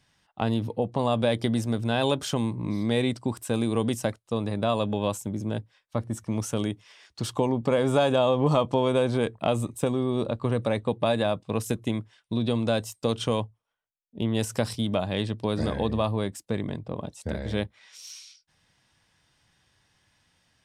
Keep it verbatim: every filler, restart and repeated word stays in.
ani v OpenLabe, aj keby sme v najlepšom meritku chceli urobiť, sa to nedá, lebo vlastne by sme fakticky museli tú školu prevzať alebo a povedať, že a celú akože prekopať a proste tým ľuďom dať to, čo im dneska chýba, hej, že povedzme hej. odvahu experimentovať. Hej. Takže